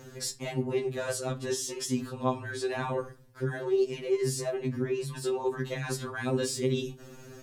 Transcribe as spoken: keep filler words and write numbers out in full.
And wind gusts up to sixty kilometers an hour. Currently it is seven degrees with some overcast around the city.